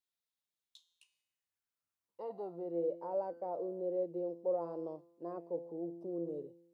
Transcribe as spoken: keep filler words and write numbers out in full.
E dobere alaka unere dị mkpụrụ anọ n'akụkụ ukwu unere.